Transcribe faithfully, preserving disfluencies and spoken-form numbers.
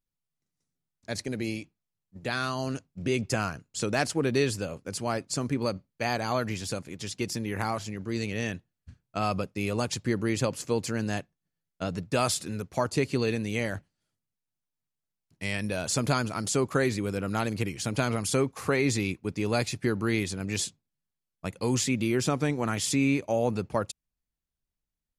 That's going to be down big time. So that's what it is, though. That's why some people have bad allergies and stuff. It just gets into your house and you're breathing it in. Uh, but the Alexa Pure Breeze helps filter in that uh, the dust and the particulate in the air. And uh, sometimes I'm so crazy with it, I'm not even kidding you. Sometimes I'm so crazy with the Alexa Pure Breeze, and I'm just like O C D or something. When I see all the part,